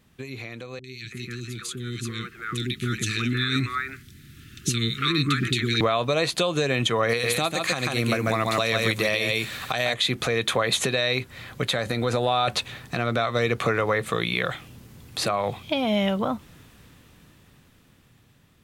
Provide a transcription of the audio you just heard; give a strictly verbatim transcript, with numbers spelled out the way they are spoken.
handily. I think that's really with about thirty points ahead of me online. So I didn't do too really well, but I still did enjoy it. It's, it's not, not the kind of game, game I'd want to play every day. day. I actually played it twice today, which I think was a lot, and I'm about ready to put it away for a year. So. Yeah, well.